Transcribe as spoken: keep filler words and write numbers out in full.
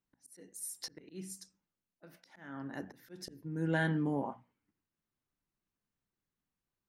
sits to the east of town at the foot of Moulin Moor.